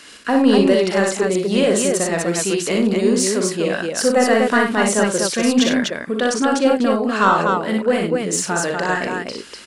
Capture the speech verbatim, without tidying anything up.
I mean that it has been a year since I have received any news from here, so that I find myself a stranger, who does not yet know how and when his father died.